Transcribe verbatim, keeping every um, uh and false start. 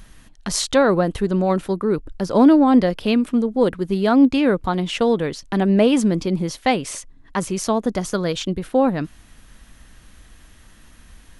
A stir went through the mournful group as Onawandah came from the wood with a young deer upon his shoulders and amazement in his face as he saw the desolation before him.